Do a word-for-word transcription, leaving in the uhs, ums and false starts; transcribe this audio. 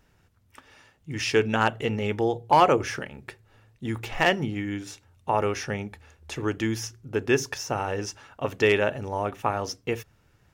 You should not enable auto shrink. You can use auto shrink to reduce the disk size of data and log files if